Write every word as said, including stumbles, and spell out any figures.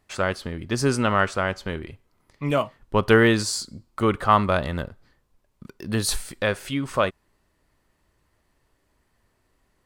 martial arts movie. This isn't a martial arts movie. No. But there is good combat in it. There's f- a few fights.